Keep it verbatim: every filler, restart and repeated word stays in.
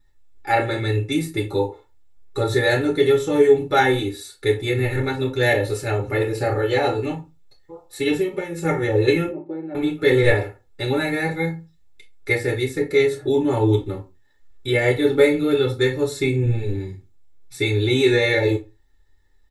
armamentístico, considerando que yo soy un país que tiene armas nucleares, o sea, un país desarrollado, ¿no? Si yo soy un país desarrollado y ellos no pueden a mí pelear en una guerra que se dice que es uno a uno, y a ellos vengo y los dejo sin, sin líder,